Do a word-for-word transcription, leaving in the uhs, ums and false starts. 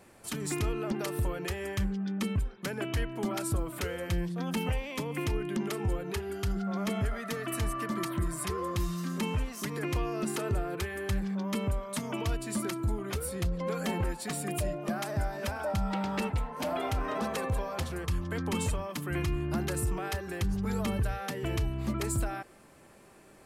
It's no longer funny. Many people are suffering. suffering. No food, no money. Uh, Every day things keep increasing. With the poor salary, uh, too much insecurity, no electricity. Yeah, yeah, yeah. Uh, what the country, people suffering and they're smiling. We all dying inside.